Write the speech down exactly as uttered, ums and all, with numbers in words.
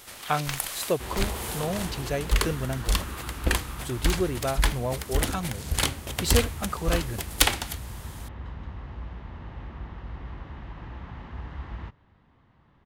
आं स्ट'भखौ न' उनथिंजाय दोनबोनांगौमोन। जुदि बोरैबा न'आव अर खामो, बिसोर आंखौ रायगोन।